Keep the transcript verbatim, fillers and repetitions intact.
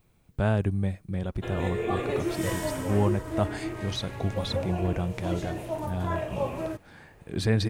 päädymme. Meillä pitää olla vaikka kaksi erillistä huonetta, jossa kummassakin voidaan käydä ää, sen